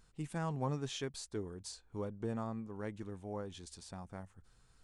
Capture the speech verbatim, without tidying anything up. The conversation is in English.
He found one of the ship's stewards who had been on the regular voyages to South Africa.